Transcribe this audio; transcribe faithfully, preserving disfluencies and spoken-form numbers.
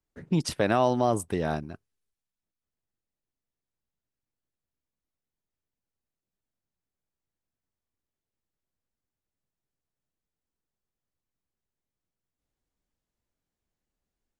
Hiç fena olmazdı yani.